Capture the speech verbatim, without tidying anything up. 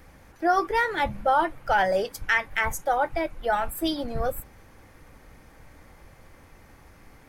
Program at Bard College and has taught at Yonsei University.